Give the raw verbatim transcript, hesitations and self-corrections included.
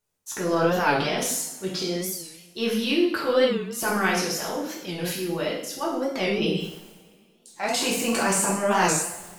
Sclerotargus, which is if you could summarize yourself in a few words, what would they be? I actually think I summarise